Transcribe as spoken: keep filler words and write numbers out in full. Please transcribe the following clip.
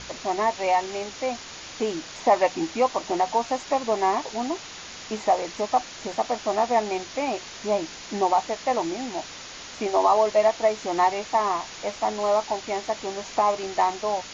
La persona realmente sí se arrepintió, porque una cosa es perdonar uno y saber si esa, si esa persona realmente hey, no va a hacerte lo mismo, si no va a volver a traicionar esa, esa nueva confianza que uno está brindando